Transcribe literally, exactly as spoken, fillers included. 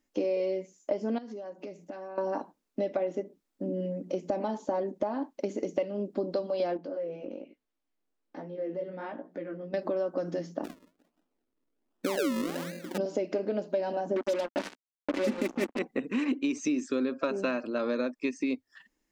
que es, es una ciudad que está, me parece, mm, está más alta, es- está en un punto muy alto de, a nivel del mar, pero no me acuerdo cuánto está. Mm, No sé, creo que nos pega más el dólar. Y sí, suele Sí. pasar, la verdad que sí.